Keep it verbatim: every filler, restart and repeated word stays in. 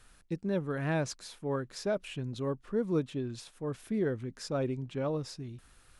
It never asks for exceptions or privileges for fear of exciting jealousy.